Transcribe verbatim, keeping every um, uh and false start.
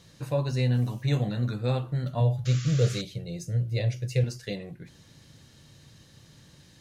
Zu vorgesehenen Gruppierungen gehörten auch die Überseechinesen, die ein spezielles Training durchführten.